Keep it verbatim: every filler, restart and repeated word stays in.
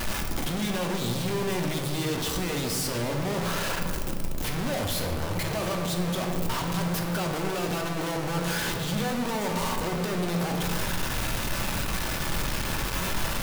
부인하고 이혼의 위기에 처해 있어. 뭐 별로 없어. 게다가 무슨 저 아파트값 올라가는 거 뭐 이런 거 때문에